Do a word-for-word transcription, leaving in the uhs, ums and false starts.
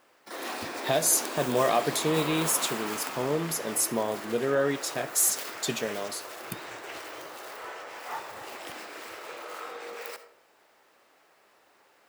Hess had more opportunities to release poems and small literary texts to journals.